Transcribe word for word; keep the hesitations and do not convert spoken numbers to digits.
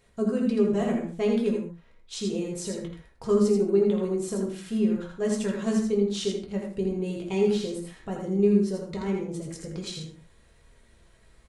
"A good deal better, thank you," she answered, closing the window in some fear lest her husband should have been made anxious by the news of Diamond's expedition.